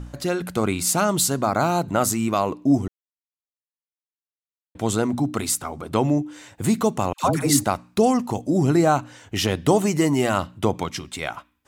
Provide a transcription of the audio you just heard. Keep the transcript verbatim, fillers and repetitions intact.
ktorý sám seba rád nazýval uhľ. Pozemku pri stavbe domu vykopal bakrista toľko uhlia, že dovidenia do počutia.